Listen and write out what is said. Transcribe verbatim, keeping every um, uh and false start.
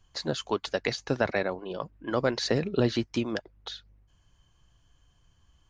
Els fills nascuts d'aquesta darrera unió no van ser legitimats.